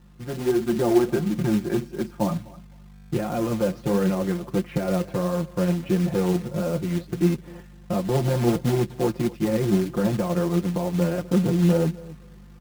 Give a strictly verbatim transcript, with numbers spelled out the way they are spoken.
videos that go with it because it's it's fun. Yeah, I love that story, and I'll give a quick shout out to our friend Jim Hild, uh, who used to be a board member with me at Sports E T A, whose granddaughter was involved in that effort, and uh,